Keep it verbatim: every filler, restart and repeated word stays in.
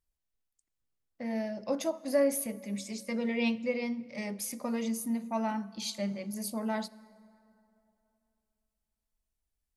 Ee, o çok güzel hissettirmişti. İşte böyle renklerin e, psikolojisini falan işledi. Bize sorular